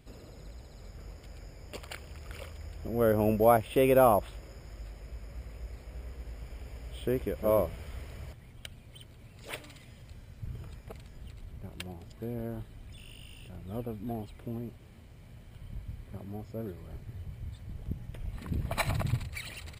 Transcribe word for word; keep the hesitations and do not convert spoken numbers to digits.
Don't worry, homeboy. Shake it off. Shake it off. Got moss there. Got another moss point. Got moss everywhere.